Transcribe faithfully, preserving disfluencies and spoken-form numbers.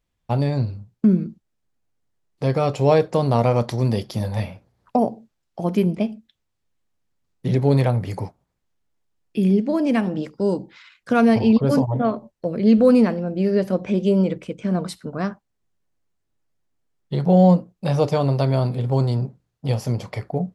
나는 음, 내가 좋아했던 나라가 두 군데 있기는 해. 어, 어딘데? 일본이랑 미국. 일본이랑 미국. 그러면 어, 그래서 일본에서, 어, 일본인 아니면 미국에서 백인 이렇게 태어나고 싶은 거야? 일본에서 태어난다면 일본인이었으면 좋겠고,